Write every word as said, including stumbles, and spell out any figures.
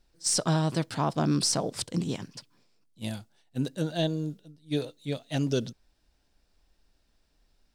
uh, their problem solved in the end. Yeah, and and, and you you ended